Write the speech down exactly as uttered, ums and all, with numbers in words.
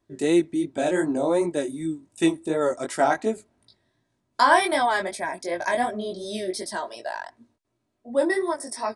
they be better knowing that you think they're attractive? I know I'm attractive. I don't need you to tell me that. Women want to talk